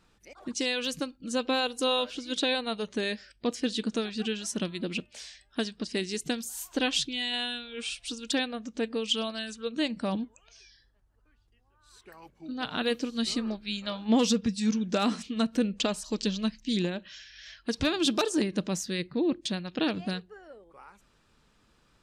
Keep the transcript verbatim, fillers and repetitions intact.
Wiecie, ja już jestem za bardzo przyzwyczajona do tych. Potwierdź gotowość reżyserowi, dobrze. Chodź potwierdzić. Jestem strasznie już przyzwyczajona do tego, że ona jest blondynką. No, ale trudno się mówi, no może być ruda na ten czas, chociaż na chwilę. Choć powiem, że bardzo jej to pasuje, kurczę, naprawdę.